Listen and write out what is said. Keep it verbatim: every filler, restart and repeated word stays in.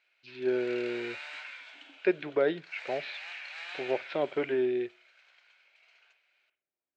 Je dis euh, peut-être Dubaï, je pense. Pour voir, tu sais, un peu les...